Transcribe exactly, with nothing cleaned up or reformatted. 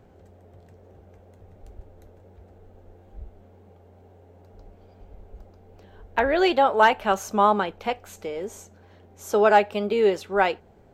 I really don't like how small my text is, so what I can do is write